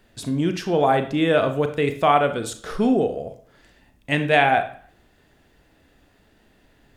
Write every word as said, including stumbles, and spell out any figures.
this mutual idea of what they thought of as cool, and that